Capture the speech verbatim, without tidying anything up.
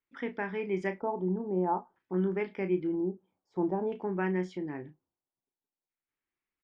préparer les accords de Nouméa en Nouvelle-Calédonie, son dernier combat national.